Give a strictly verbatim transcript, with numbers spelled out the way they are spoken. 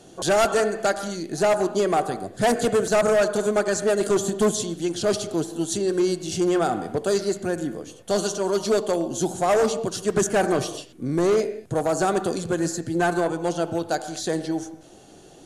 Żaden taki zawód nie ma tego. Chętnie bym zabrał, ale to wymaga zmiany konstytucji i większości konstytucyjnej my jej dzisiaj nie mamy, bo to jest niesprawiedliwość. To zresztą rodziło tą zuchwałość i poczucie bezkarności. My wprowadzamy tą Izbę Dyscyplinarną, aby można było takich sędziów